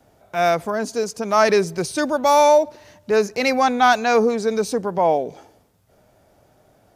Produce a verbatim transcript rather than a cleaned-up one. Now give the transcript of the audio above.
Uh, for instance, tonight is the Super Bowl. Does anyone not know who's in the Super Bowl?